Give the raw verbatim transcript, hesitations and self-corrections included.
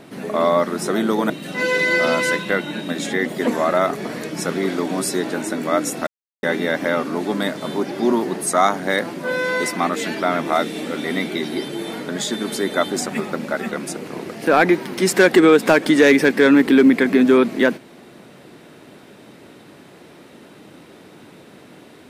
और सभी लोगों ने सेक्टर मजिस्ट्रेट के द्वारा सभी लोगों से जनसंवाद स्थापित किया गया है और लोगों में अभूतपूर्व उत्साह है इस मानव श्रृंखला में भाग लेने के लिए। तो निश्चित रूप से काफी सफलतम कार्यक्रम सत्र होगा। तो आगे किस तरह की व्यवस्था की जाएगी सर तिरानवे किलोमीटर के जो या